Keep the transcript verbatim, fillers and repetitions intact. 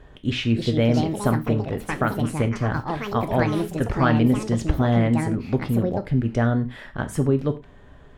issue for them. It's something that's front and centre of the Prime Minister's plans and looking at what can be done. Uh, so we look